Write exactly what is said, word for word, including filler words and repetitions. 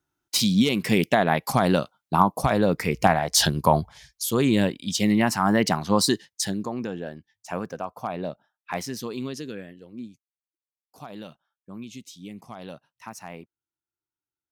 体验可以带来快乐，然后快乐可以带来成功。所以呢，以前人家常常在讲说是成功的人才会得到快乐，还是说因为这个人容易快乐，容易去体验快乐，他才